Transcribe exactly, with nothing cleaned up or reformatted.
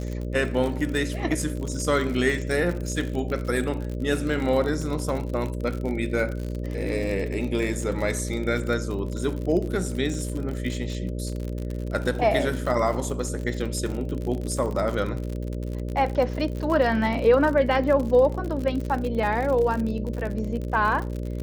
É bom que deixe, porque se fosse só inglês, né? Ser pouca treino, minhas memórias não são tanto da comida é, inglesa, mas sim das, das outras. Eu poucas vezes fui no Fish and Chips. Até porque é. já falavam sobre essa questão de ser muito pouco saudável, né? É, porque é fritura, né? Eu, na verdade, eu vou quando vem familiar ou amigo pra visitar.